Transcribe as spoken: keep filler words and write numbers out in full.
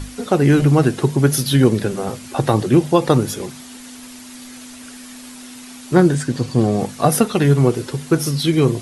朝から夜まで特別授業みたいなパターンと両方あったんですよ。なんですけど、その、朝から夜まで特別授業の